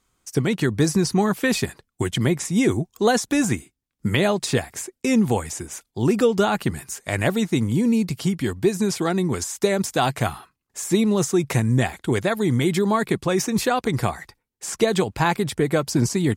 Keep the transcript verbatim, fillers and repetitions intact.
to make your business more efficient, which makes you less busy. Mail checks, invoices, legal documents, and everything you need to keep your business running with Stamps dot com. Seamlessly connect with every major marketplace and shopping cart. Schedule package pickups and see your